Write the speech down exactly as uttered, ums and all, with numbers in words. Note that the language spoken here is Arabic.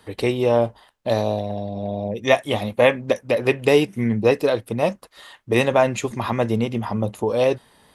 أمريكية. آه لا يعني فاهم، ده, ده, ده بداية، من بداية الألفينات بدينا بقى نشوف محمد هنيدي، محمد فؤاد.